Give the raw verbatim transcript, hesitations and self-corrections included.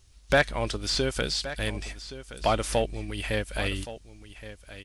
back onto the surface, and by default when we have a